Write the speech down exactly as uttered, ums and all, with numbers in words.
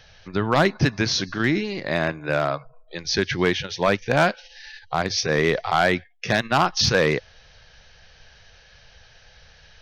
the right to disagree, and uh, in situations like that, I say I cannot say